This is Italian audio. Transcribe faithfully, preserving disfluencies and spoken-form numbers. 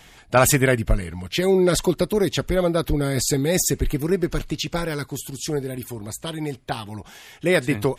dalla sede Rai di Palermo. C'è un ascoltatore che ci ha appena mandato una sms perché vorrebbe partecipare alla costruzione della riforma, stare nel tavolo. Lei ha sì. detto